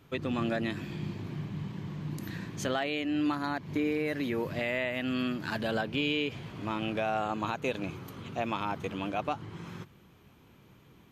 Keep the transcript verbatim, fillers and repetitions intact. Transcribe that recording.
Itu mangganya. Selain Mahathir U N, ada lagi mangga Mahathir nih. Eh Mahathir, mangga apa?